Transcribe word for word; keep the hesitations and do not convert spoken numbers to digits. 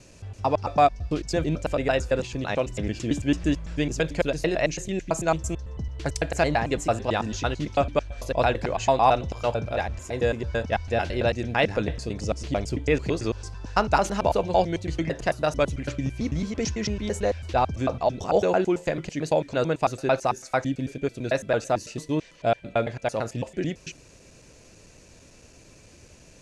Aber, aber so ist der Interface wäre das schon eigentlich nicht wichtig. Deswegen könnte das L N Ziel passen lassen. Als Zeit eingibt, was ja die Schande über aus der alte Tür schauen, dann doch der einzige, ja, der eher den Hyperlink zu gesagt zu Jesus. Und das haben auch noch Möglichkeit, dass man zum Beispiel wie Beispielen wie es lässt. Da wird auch auch der Full Fam Catching Song kann man fast so als Satz wie viel für zum das Ball sagt ist so. Ähm, das auch ganz viel beliebt.